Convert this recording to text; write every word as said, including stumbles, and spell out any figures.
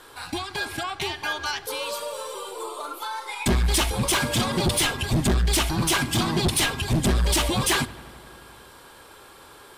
Quando sobe é no batismo.